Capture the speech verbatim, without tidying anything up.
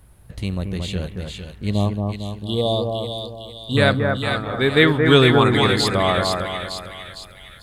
team like they should, you know? Yeah, yeah, yeah. yeah, yeah. They, they really wanted to get a star.